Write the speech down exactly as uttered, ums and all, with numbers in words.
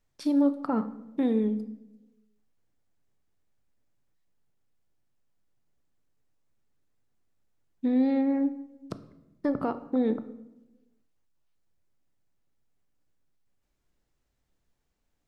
島か。うん。うーん。なんか、うん。